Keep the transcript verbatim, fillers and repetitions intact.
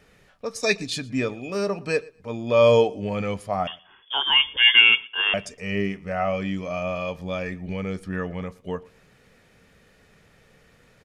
Looks like it should be a little bit below one oh five. At a value of like one oh three or one oh four.